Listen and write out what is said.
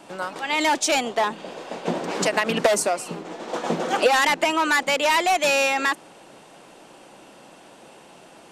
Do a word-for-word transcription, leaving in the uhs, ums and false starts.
No. Ponele ochenta. ochenta mil pesos. Y ahora tengo materiales de más